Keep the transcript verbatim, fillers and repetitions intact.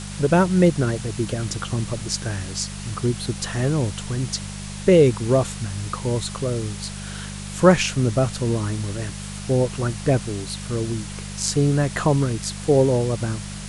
At about midnight they began to clump up the stairs, in groups of ten or twenty, big rough men in coarse clothes, fresh from the battle line where they had fought like devils for a week, seeing their comrades fall all about them.